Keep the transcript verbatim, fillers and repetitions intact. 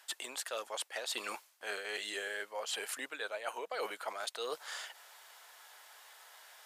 indskrevet vores pas endnu øh, i øh, vores flybilletter. Jeg håber jo, vi kommer afsted.